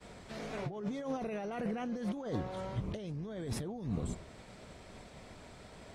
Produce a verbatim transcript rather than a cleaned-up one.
Volvieron a regalar grandes duelos en nueve segundos.